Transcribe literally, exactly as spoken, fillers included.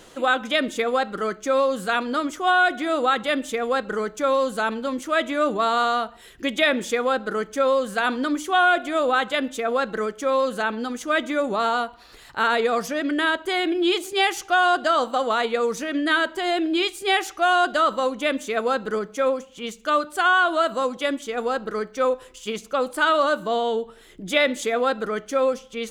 Gdziem się łebruciu, za mną śłodziła, gdziem się łebruciu, za mną śłodziła. Gdziem się łebruciu, za mną śłodziła, gdziem się łebruciu, za mną śłodziła. A Jorzym na tym nic nie szkodował, a Jorzym na tym nic nie szkodował. Gdziem się łebruciu, ściskał całował, gdziem się łebruciu, ściskał całował. Gdziem się łebruciu, ściskał